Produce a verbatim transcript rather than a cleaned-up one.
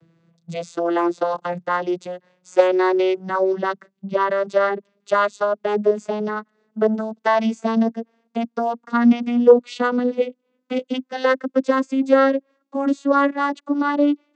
जिस सोलह सौ अड़तालीस सेना ने नौ लाख ग्यारह हजार चार सौ पैदल सेना, बंदूकधारी सैनिक ते तोपखाने दे लोग शामिल है ते एक लाख पचासी हजार घुड़सवार राजकुमारी